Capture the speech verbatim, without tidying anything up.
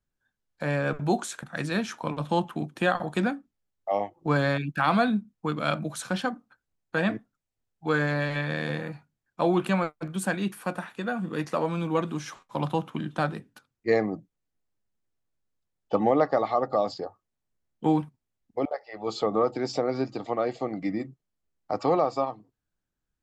آه، بوكس كانت عايزاه شوكولاتات وبتاع وكده، اه. ويتعمل ويبقى بوكس خشب، مم. فاهم؟ وأول كده ما تدوس عليه يتفتح كده، يبقى يطلع بقى منه الورد والشوكولاتات والبتاع ديت. جامد. طب ما اقول لك على حركه قاسيه. قول. بقول لك ايه، بص، هو دلوقتي لسه نازل تليفون ايفون جديد، هاتهولها يا صاحبي.